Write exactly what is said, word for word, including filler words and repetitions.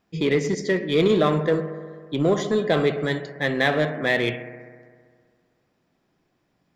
He resisted any long term emotional commitment and never married.